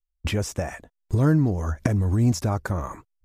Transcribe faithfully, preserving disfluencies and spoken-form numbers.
Just that. Learn more at marines dot com.